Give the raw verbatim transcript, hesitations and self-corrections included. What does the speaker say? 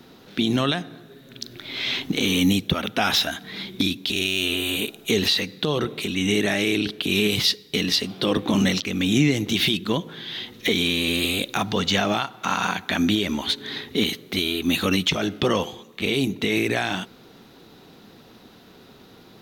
Pínola, eh, Nito Artaza, y que el sector que lidera él, que es el sector con el que me identifico, eh, apoyaba a Cambiemos, este, mejor dicho, al PRO, que integra